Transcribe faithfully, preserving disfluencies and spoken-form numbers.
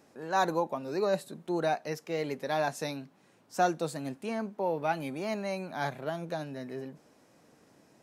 largo, cuando digo de estructura, es que literal hacen saltos en el tiempo, van y vienen, arrancan desde el